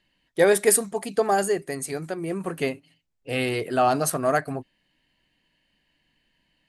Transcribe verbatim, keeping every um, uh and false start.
Ya ves que es un poquito más de tensión también porque eh, la banda sonora como